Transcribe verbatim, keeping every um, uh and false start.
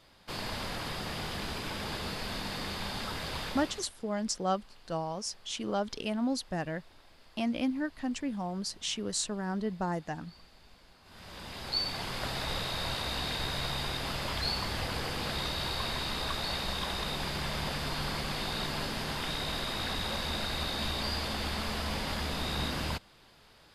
Much as Florence loved dolls, she loved animals better, and in her country homes she was surrounded by them.